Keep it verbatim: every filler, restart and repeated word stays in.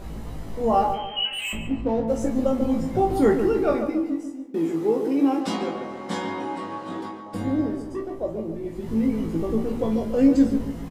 Olá, e pronto a segunda música. Pô, professor, que legal, entendi sim, beijo. Vou treinar aqui, né? O que você tá fazendo? Fica comigo, você tá tocando com a mão antes do...